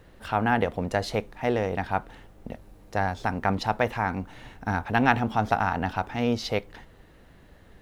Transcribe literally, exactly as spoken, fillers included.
คราวหน้าเดี๋ยวผมจะเช็คให้เลยนะครับจะสั่งกำชับไปทางพนักงานทำความสะอาดนะครับให้เช็ค